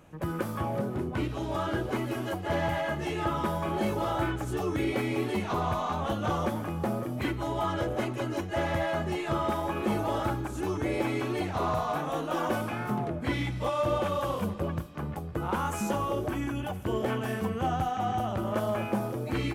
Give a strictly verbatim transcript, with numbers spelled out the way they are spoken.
People want to think that they're the only ones who really are alone. People want to think that they're the only ones who really are alone. People are so beautiful in love.